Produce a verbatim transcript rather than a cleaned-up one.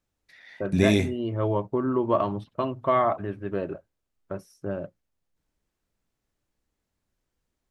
ليه؟ صدقني هو كله بقى مستنقع للزبالة بس.